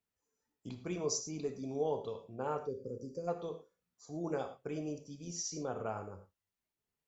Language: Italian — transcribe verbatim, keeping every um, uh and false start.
Il primo stile di nuoto nato e praticato fu una primitivissima rana.